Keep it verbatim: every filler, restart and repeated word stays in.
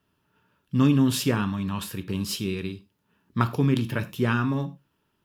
Noi non siamo i nostri pensieri, ma come li trattiamo